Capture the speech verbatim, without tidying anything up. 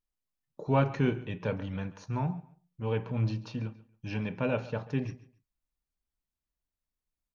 Quoique établi maintenant, me répondit-il, je n'ai pas la fierté du